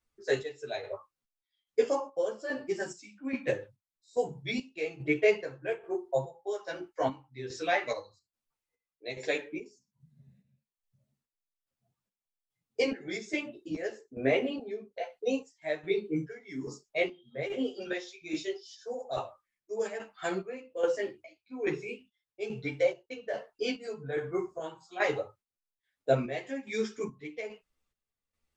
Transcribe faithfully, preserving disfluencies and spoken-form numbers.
such as saliva. If a person is a secretor, so we can detect the blood group of a person from their saliva. Next slide, please. In recent years, many new techniques have been introduced and many investigations show up to have one hundred percent accuracy in detecting the A B O blood group from saliva. The method used to detect